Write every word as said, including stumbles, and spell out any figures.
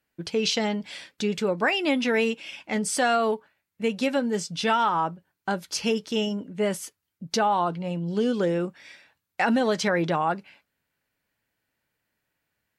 rotation due to a brain injury. And so they give him this job of taking this dog named Lulu, a military dog,